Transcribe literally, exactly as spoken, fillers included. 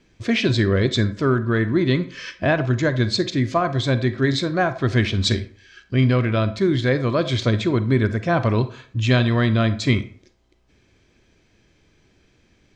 Proficiency rates in third grade reading and a projected sixty-five percent decrease in math proficiency. Lee noted on Tuesday the legislature would meet at the Capitol January nineteenth.